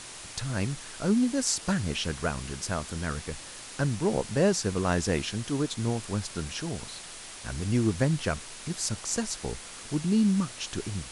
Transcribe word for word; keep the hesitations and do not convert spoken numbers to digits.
At the time, only the Spanish had rounded South America and brought their civilization to its northwestern shores, and the new adventure, if successful, would mean much to England.